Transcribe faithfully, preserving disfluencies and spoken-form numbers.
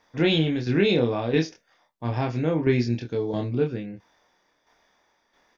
dream is realized, I'll have no reason to go on living.